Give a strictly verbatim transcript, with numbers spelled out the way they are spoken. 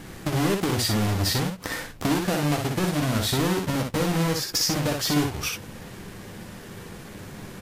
Ιδιαίτερη συνείδηση που είχαν μαθητές γυμνασίου με έννοιες συνταξιούχους.